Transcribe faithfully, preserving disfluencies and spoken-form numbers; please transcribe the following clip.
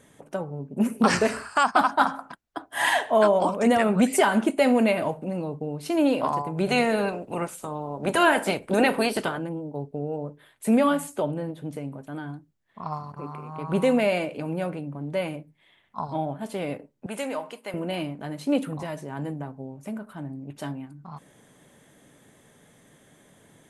없다고 믿는 건데. 어, 없기 왜냐면 때문에. 믿지 않기 때문에 없는 거고, 신이 어, 어쨌든 믿음으로써, 믿어야지 눈에 보이지도 않는 거고, 증명할 음. 수도 없는 존재인 거잖아. 그게 이게 아, 믿음의 영역인 건데, 어, 어, 사실 믿음이 없기 때문에 나는 신이 어, 존재하지 않는다고 생각하는 입장이야. 어.